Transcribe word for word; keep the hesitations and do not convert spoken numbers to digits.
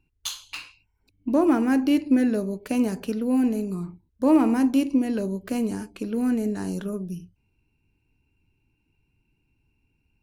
Boma madit me lobo Kenya kilwongo ni ngo? Boma madit me lobo Kenya kilwongo ni Nairobi.